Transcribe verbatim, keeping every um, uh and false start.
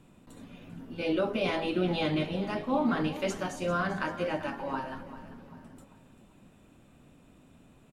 Lelopean Iruñean egindako manifestazioan ateratakoa da.